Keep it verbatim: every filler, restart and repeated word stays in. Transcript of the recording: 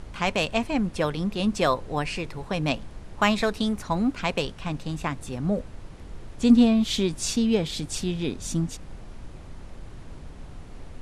台北 F M 九零点九，我是涂惠美，欢迎收听《从台北看天下》节目。今天是七月十七日，星期